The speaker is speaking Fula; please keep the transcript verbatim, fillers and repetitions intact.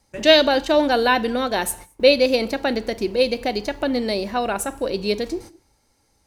joyobal cowgal laabi nogas ɓeyde hen capanɗe tati ɓeyde kadi capanɗe nayyi hawra sappo e jeetati